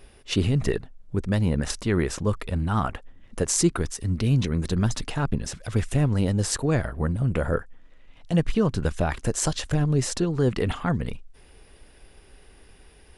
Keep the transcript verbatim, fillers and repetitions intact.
She hinted, with many a mysterious look and nod, that secrets endangering the domestic happiness of every family in the square were known to her, and appealed to the fact that such families still lived in harmony.